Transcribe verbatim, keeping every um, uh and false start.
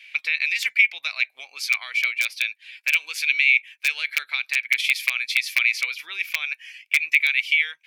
content, and these are people that, like, won't listen to our show, Justin. They don't listen to me. They like her content because she's fun and she's funny, so it's really fun getting to kind of hear